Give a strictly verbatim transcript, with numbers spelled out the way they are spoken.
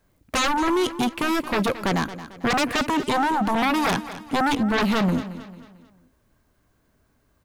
ᱛᱟᱭᱢᱟᱱᱤ ᱤᱠᱟᱹᱭᱮ ᱠᱷᱚᱡᱚᱜ ᱠᱟᱱᱟ, ᱚᱱᱟ ᱠᱷᱟᱹᱛᱤᱨ ᱤᱧᱤᱧ ᱫᱩᱞᱟᱹᱲᱮᱭᱟ ᱤᱧᱤᱡ ᱵᱚᱭᱦᱟ ᱱᱩᱭ।